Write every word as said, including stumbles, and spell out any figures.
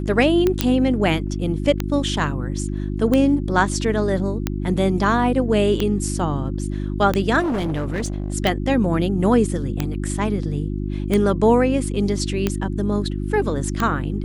The rain came and went in fitful showers. The wind blustered a little and then died away in sobs, while the young Wendovers spent their morning noisily and excitedly in laborious industries of the most frivolous kind,